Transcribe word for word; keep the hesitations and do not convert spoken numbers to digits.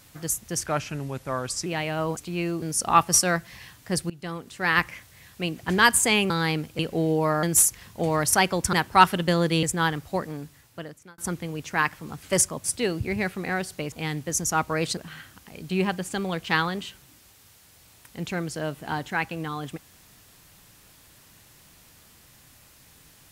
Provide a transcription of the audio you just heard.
This discussion with our C I O, students officer, because we don't track. I mean, I'm not saying time or or cycle time. That profitability is not important, but it's not something we track from a fiscal. Stu, you're here from aerospace and business operations. Do you have the similar challenge in terms of uh, tracking knowledge?